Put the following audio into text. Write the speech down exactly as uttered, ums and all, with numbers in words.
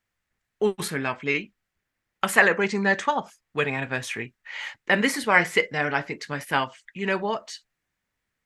also lovely, are celebrating their twelfth wedding anniversary. And this is where I sit there and I think to myself, you know what?